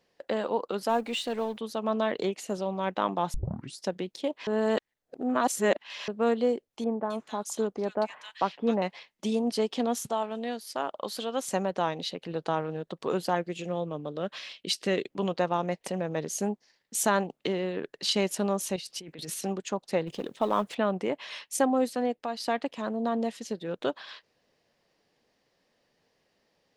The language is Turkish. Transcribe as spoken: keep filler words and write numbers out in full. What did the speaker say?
Eee, o özel güçleri olduğu zamanlar ilk sezonlardan bahsediyoruz tabii ki. Eee, böyle dinden saklıyordu ya da bak yine Dean Jack'e nasıl davranıyorsa o sırada Sam'e de aynı şekilde davranıyordu. Bu özel gücün olmamalı, işte, bunu devam ettirmemelisin, sen, eee, şeytanın seçtiği birisin, bu çok tehlikeli falan filan diye. Sam o yüzden ilk başlarda kendinden nefret ediyordu.